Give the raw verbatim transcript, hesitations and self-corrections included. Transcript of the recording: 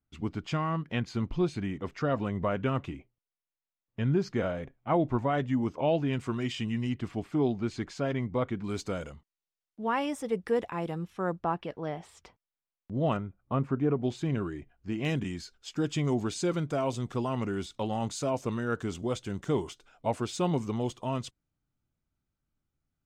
with the charm and simplicity of traveling by donkey. In this guide, I will provide you with all the information you need to fulfill this exciting bucket list item. Why is it a good item for a bucket list? one. Unforgettable scenery. The Andes, stretching over seven thousand kilometers along South America's western coast, offer some of the most awe-inspiring